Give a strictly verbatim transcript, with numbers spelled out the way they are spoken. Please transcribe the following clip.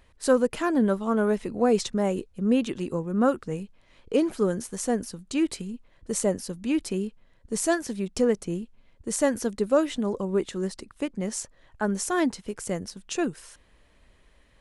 So the canon of honorific waste may, immediately or remotely, influence the sense of duty, the sense of beauty, the sense of utility, the sense of devotional or ritualistic fitness, and the scientific sense of truth.